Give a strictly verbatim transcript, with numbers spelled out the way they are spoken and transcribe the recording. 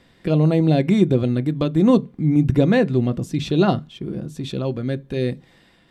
נקרא לא נעים להגיד, אבל נגיד בעדינות, מתגמד לעומת השיא שלה, שהשיא שלה הוא באמת